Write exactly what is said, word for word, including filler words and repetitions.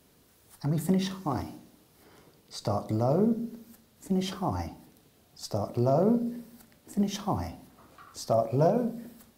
And we finish high. Start low, finish high. Start low, finish high. Start low,